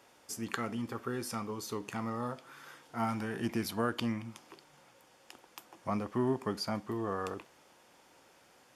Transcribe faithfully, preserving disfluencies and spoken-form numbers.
S D card interface and also camera, and uh, it is working wonderful. For example, uh,